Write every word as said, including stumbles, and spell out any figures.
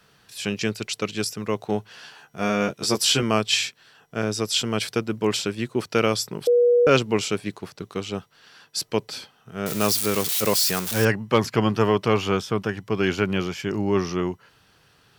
w tysiąc dziewięćset czterdziestym roku zatrzymać, zatrzymać wtedy bolszewików, teraz no, też bolszewików, tylko że spod nazwy Rosjan. A jakby pan skomentował to, że są takie podejrzenia, że się ułożył